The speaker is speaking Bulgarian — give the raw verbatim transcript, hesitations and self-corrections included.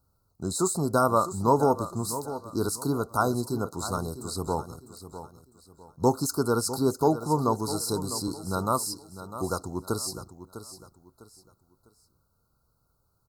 Но Исус ни дава нова опитност и разкрива тайните на познанието за Бога. Бог иска да разкрие толкова много за себе си на нас, когато го търсим.